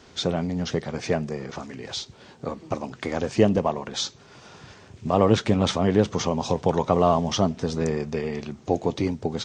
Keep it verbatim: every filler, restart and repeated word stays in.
eran niños que carecían de familias, perdón, que carecían de valores. Valores que en las familias, pues a lo mejor por lo que hablábamos antes de, del poco tiempo que